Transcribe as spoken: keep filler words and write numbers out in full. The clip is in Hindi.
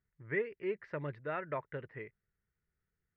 वे एक समझदार डॉक्टर थे।